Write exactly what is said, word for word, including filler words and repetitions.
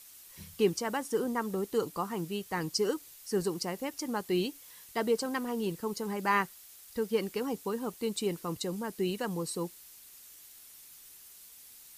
Kiểm tra bắt giữ năm đối tượng có hành vi tàng trữ, sử dụng trái phép chất ma túy. Đặc biệt trong năm hai nghìn không trăm hai mươi ba, thực hiện kế hoạch phối hợp tuyên truyền phòng chống ma túy và một số